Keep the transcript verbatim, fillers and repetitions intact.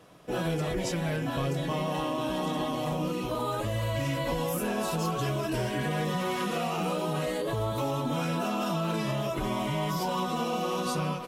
de la brisa en el palmar, y por eso yo te vuelo como el alma primorosa.